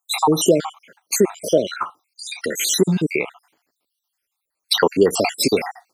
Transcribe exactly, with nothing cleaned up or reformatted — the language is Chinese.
出现最后的心愿。九月再见。